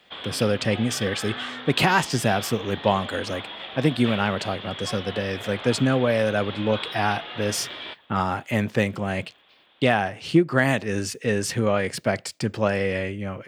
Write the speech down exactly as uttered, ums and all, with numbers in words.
so they're taking it seriously. The cast is absolutely bonkers. Like, I think you and I were talking about this the other day. It's like, there's no way that I would look at this uh, and think like, yeah, Hugh Grant is is who I expect to play a, you know,